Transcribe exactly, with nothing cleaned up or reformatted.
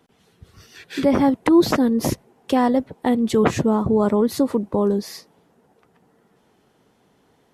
They have two sons, Caleb and Joshua, who are also footballers.